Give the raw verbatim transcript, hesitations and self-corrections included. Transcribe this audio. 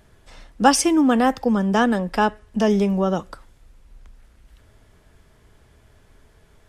Va ser nomenat comandant en cap del Llenguadoc.